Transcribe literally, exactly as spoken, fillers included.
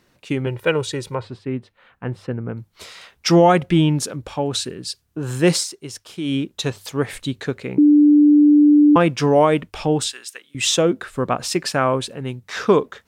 cumin, fennel seeds, mustard seeds, and cinnamon. Dried beans and pulses. This is key to thrifty cooking. Buy dried pulses that you soak for about six hours and then cook